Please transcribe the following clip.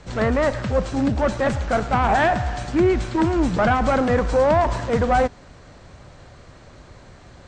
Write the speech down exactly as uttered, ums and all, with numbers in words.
पहले वो तुमको टेस्ट करता है कि तुम बराबर मेरे को एडवाइस